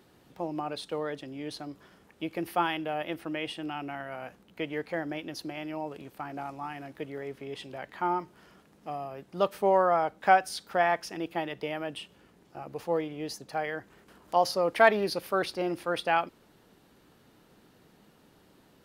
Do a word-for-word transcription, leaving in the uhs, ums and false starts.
pull them out of storage and use them. You can find uh, information on our uh, Goodyear Care and Maintenance Manual that you find online on goodyear aviation dot com. Uh, look for uh, cuts, cracks, any kind of damage uh, before you use the tire. Also, try to use a first in, first out